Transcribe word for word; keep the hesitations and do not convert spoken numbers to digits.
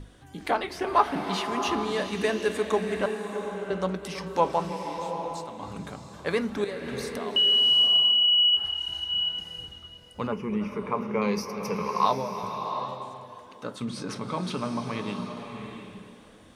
Ich kann nichts mehr machen. Ich wünsche mir, Event für Kombination, damit ich Superband machen kann. Eventuell du Star. Und natürlich für Kampfgeist et cetera. Aber dazu müsst ihr erstmal kommen, solange machen wir hier den